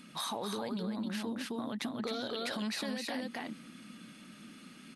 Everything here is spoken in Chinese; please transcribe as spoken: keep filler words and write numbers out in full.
好多柠檬树，整个城市的感觉。